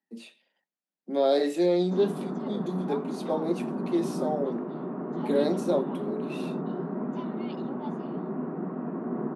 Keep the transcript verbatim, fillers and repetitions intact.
Mas eu ainda fico em dúvida, principalmente porque são grandes autores.